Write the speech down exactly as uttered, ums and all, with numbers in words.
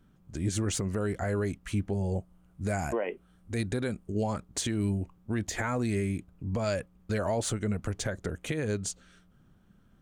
these were some very irate people that right. they didn't want to retaliate, but they're also going to protect their kids.